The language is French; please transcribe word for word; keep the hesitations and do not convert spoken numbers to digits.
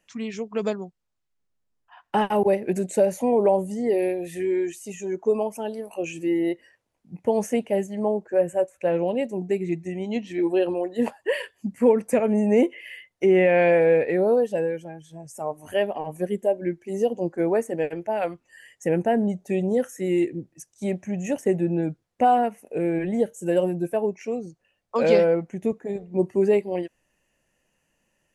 tous les jours globalement. Ah ouais, de toute façon, l'envie, euh, je, si je commence un livre, je vais penser quasiment que à ça toute la journée. Donc dès que j'ai deux minutes, je vais ouvrir mon livre pour le terminer. Et, euh, et ouais, ouais, j'a- j'a- j'a- c'est un vrai, un véritable plaisir. Donc euh, ouais, c'est même pas, euh, c'est même pas m'y tenir. C'est ce qui est plus dur, c'est de ne pas euh, lire, c'est-à-dire de faire autre chose Ok. euh, plutôt que de m'opposer avec mon livre.